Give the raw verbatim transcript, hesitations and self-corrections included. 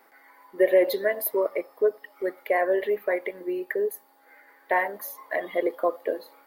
The regiments were equipped with cavalry fighting vehicles, tanks and helicopters.